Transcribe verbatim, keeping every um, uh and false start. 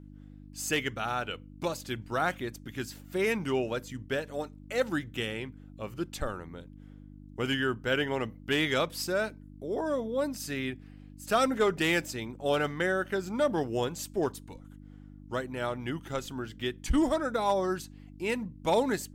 Say goodbye to busted brackets because FanDuel lets you bet on every game of the tournament. Whether you're betting on a big upset or a one seed, it's time to go dancing on America's number one sportsbook. Right now, new customers get two hundred dollars in bonus